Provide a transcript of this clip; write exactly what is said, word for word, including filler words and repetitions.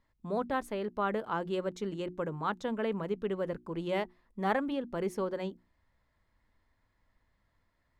motor செயல்பாடு ஆகியவற்றில் ஏற்படும் மாற்றங்களை மதிப்பிடுவதற்குரிய நரம்பியல் பரிசோதனை